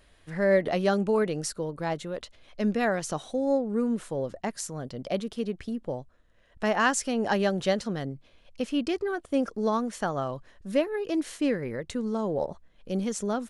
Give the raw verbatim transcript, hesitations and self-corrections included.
I've heard a young boarding school graduate embarrass a whole roomful of excellent and educated people by asking a young gentleman if he did not think Longfellow very inferior to Lowell in his love